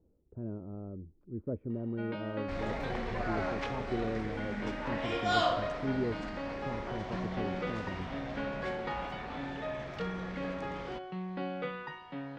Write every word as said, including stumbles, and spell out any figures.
kind of um, refresh your memory of what was popular and uh, the previous podcast episodes.